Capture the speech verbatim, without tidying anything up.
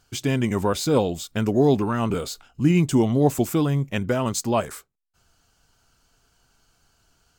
understanding of ourselves and the world around us, leading to a more fulfilling and balanced life.